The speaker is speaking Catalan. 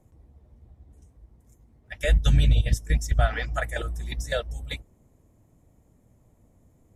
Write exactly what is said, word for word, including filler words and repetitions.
Aquest domini és principalment perquè l'utilitzi el públic